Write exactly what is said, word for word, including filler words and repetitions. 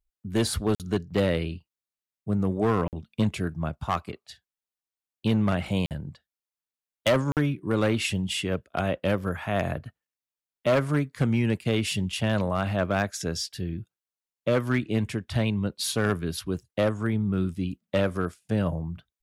This was the day when the world entered my pocket, in my hand. Every relationship I ever had, every communication channel I have access to, every entertainment service with every movie ever filmed